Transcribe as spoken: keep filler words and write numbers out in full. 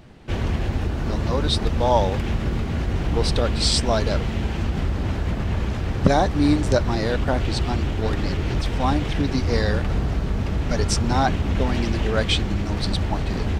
you'll notice the ball will start to slide out. That means that my aircraft is uncoordinated. It's flying through the air, but it's not going in the direction the nose is pointed in.